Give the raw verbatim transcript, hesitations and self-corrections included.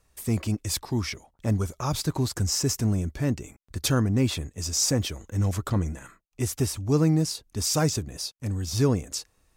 Thinking is crucial, and with obstacles consistently impending, determination is essential in overcoming them. It's this willingness, decisiveness, and resilience